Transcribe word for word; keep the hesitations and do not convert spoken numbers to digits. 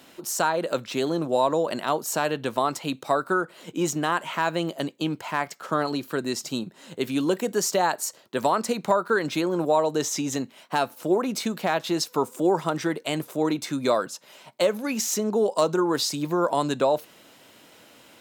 outside of Jalen Waddle and outside of Devontae Parker is not having an impact currently for this team. If you look at the stats, Devontae Parker and Jalen Waddle this season have forty-two catches for four hundred forty-two yards. Every single other receiver on the Dolphins